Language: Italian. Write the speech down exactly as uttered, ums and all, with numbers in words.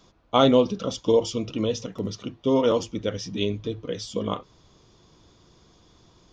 Ha inoltre trascorso un trimestre come scrittore ospite residente presso la